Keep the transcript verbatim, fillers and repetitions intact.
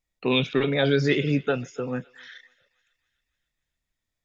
Pelo menos para mim às vezes é irritante também.